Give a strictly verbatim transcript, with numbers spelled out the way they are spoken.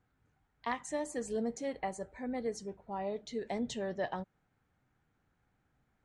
Access is limited as a permit is required to enter the